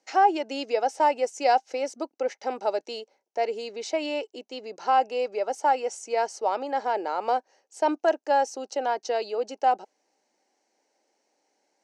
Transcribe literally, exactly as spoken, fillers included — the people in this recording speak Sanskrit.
तथा यदि व्यवसायस्य फेस्बुक् पृष्ठं भवति तर्हि विषये इति विभागे व्यवसायस्य स्वामिनः नाम, सम्पर्क सूचना च योजिता भवति।